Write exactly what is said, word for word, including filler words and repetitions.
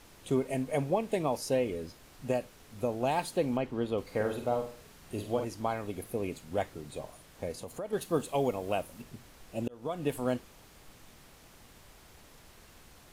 to it. And, and one thing I'll say is that the last thing Mike Rizzo cares about is what his minor league affiliates' records are. Okay, so Fredericksburg's oh and eleven, and their run differential